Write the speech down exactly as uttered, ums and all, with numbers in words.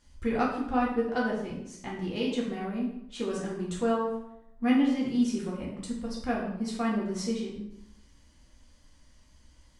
Preoccupied with other things and the age of Mary, she was only twelve, rendered it easy for him to postpone his final decision.